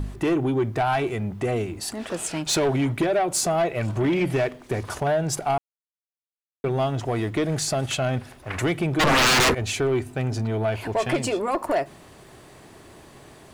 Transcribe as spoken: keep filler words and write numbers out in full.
did, we would die in days. Interesting. So you get outside and breathe that, that cleansed your lungs while you're getting sunshine and drinking good water, and surely things in your life will well, change. Well, could you, real quick,